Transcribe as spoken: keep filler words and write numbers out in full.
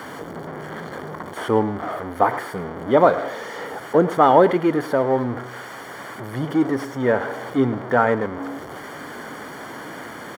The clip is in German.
zum Wachsen. Jawohl. Und zwar heute geht es darum, wie geht es dir in deinem